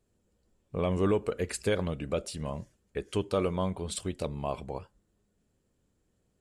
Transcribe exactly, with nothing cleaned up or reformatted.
L'enveloppe externe du bâtiment est totalement construite en marbre.